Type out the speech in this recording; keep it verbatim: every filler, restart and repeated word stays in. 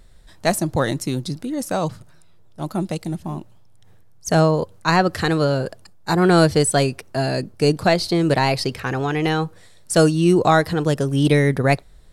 That's important too. Just be yourself. Don't come faking the funk. So I have a kind of a, I don't know if it's like a good question, but I actually kind of want to know. So you are kind of like a leader, director